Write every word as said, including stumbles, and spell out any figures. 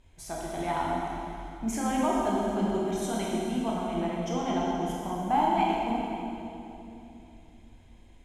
Stato italiano. Mi sono rivolta dunque a due persone che vivono nella regione, la conoscono bene e